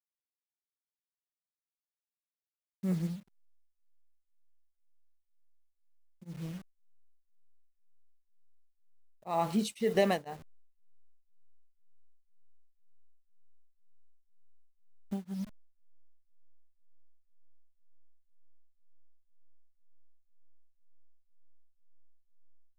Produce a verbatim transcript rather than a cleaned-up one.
Hı hı. Hı hı. A, hiçbir şey demeden. Hı hı.